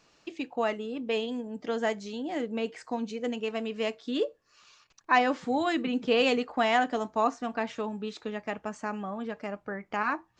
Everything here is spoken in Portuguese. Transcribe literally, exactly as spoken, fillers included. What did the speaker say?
E ficou ali bem entrosadinha, meio que escondida, ninguém vai me ver aqui. Aí eu fui, brinquei ali com ela, que eu não posso ver um cachorro, um bicho que eu já quero passar a mão, já quero apertar.